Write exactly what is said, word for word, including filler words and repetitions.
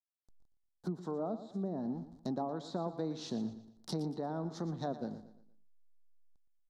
who for us men and our salvation came down from heaven,